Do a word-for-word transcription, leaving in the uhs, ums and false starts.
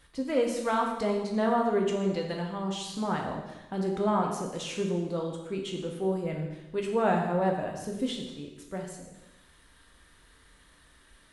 To this Ralph deigned no other rejoinder than a harsh smile and a glance at the shrivelled old creature before him, which were, however, sufficiently expressive.